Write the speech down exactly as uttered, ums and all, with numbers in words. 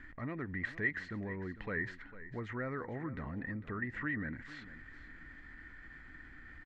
Another beefsteak, similarly placed, was rather overdone in thirty-three minutes.